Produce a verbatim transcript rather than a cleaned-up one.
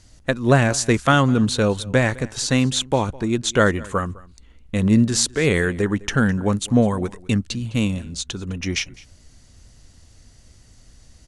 At last they found themselves back at the same spot they had started from, and in despair they returned once more with empty hands to the magician.